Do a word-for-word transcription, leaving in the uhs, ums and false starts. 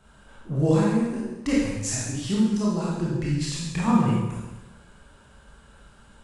Why the dickens have the humans allowed the beast to dominate them?